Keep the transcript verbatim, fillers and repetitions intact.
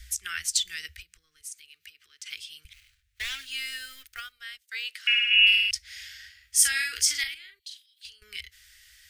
It's nice to know that people are listening and people are taking value from my free content. So today I'm talking